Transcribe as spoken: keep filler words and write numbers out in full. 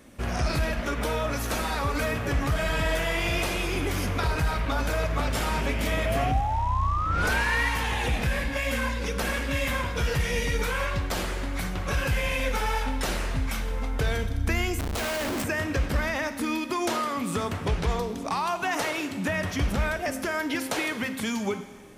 Let the bullets fly or let them rain. My life, my love, my drive, it came from rain. You burn me up, you burn me up, believer, believer. Thirteen turns and a prayer to the ones up above. All the hate that you've heard has turned your spirit to a